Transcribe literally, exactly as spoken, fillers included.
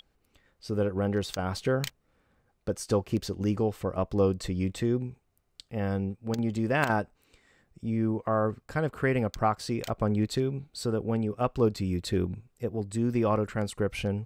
so that it renders faster, but still keeps it legal for upload to YouTube. And when you do that, you are kind of creating a proxy up on YouTube so that when you upload to YouTube, it will do the auto transcription